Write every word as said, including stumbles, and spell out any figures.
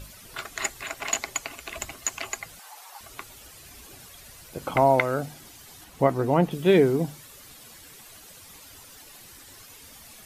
the collar. What we're going to do